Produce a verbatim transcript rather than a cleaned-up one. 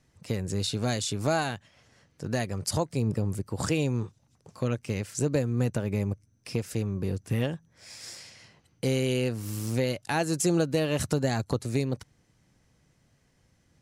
כן, זה ישיבה, ישיבה, אתה יודע, גם צחוקים, גם ויכוחים, כל הכיף. זה באמת הרגעים הכיפים ביותר. ואז יוצאים לדרך, אתה יודע, כותבים